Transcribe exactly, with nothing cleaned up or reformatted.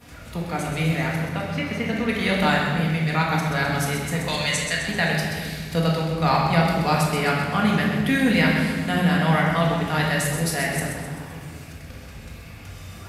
tukkansa vihreäksi, mutta sitten siitä tulikin jotain, mihin Mimmi rakastui ja mä siitä sekoimin sitten pitänyt tuota tukkaa jatkuvasti. Ja animen tyyliä nähdään Noran albumitaiteessa useissa